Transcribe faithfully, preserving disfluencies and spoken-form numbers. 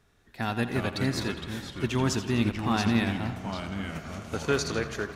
Car that ever tested the joys of being a pioneer. The first electric